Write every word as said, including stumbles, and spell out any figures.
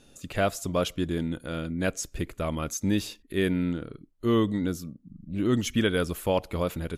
die Cavs zum Beispiel den äh, Nets-Pick damals nicht in irgendeine, irgendeinen Spieler, der sofort geholfen hätte,